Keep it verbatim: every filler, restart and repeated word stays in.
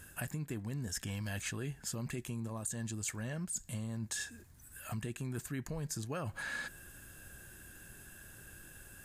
I think they win this game, actually. So I'm taking the Los Angeles Rams, and I'm taking the three points as well.